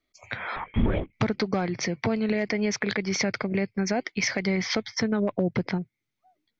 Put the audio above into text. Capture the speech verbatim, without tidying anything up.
Мы, португальцы, поняли это несколько десятков лет назад, исходя из собственного опыта.